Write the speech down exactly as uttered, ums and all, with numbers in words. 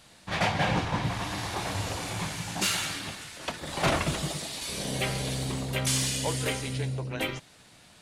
Oltre seicento clandestini.